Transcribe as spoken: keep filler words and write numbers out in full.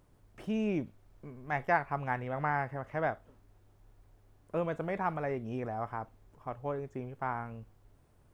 พี่แม็กอยากทำงานนี้มากๆแค่แค่แบบเออมันจะไม่ทำอะไรอย่างนี้อีกแล้วครับขอโทษจริงๆพี่ฟาง